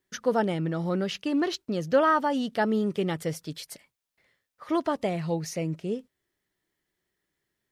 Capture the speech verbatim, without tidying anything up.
Škované mnohonožky mrštně zdolávají kamínky na cestičce. Chlupaté housenky